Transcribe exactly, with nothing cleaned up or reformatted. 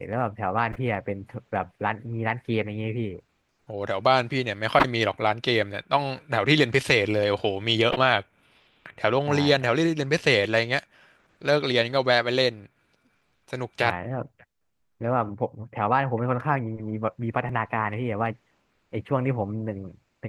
แล้วแบบแถวบ้านพี่อะเป็นแบบร้านมีร้านเกมอย่างเงี้ยพี่โอ้แถวบ้านพี่เนี่ยไม่ค่อยมีหรอกร้านเกมเนี่ยต้องแถวที่เรียนพิเศษเลยโอ้โหมีเยอะมากแถวโรงเรียนแถใช่วที่เรียนพิเศษอะไรเงี้ยเลิกเรียนก็แวะไปเล่นสนุกจัดใช่แล้วแบบแล้วแบบผมแถวบ้านผมเป็นคนข้างมีมีมีพัฒนาการนะพี่แบบว่าไอ้ช่วงที่ผมหนึ่ง